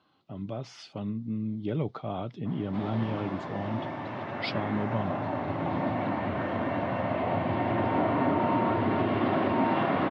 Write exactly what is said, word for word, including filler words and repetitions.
Am Bass fanden Yellowcard in ihrem langjährigen Freund Sean O'Donnell.